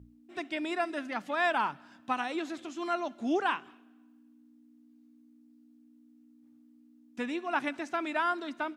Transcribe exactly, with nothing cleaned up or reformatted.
que miran desde afuera, para ellos esto es una locura. Te digo, la gente está mirando y están